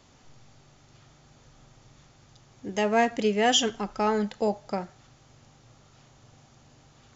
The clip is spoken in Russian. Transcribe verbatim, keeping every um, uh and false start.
давай привяжем аккаунт okko